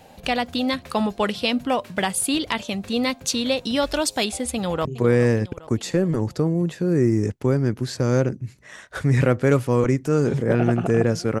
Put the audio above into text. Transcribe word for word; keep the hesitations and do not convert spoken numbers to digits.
Latina, como por ejemplo Brasil, Argentina, Chile y otros países en Europa. Pues escuché, me gustó mucho y después me puse a ver mis raperos favoritos, realmente era su rap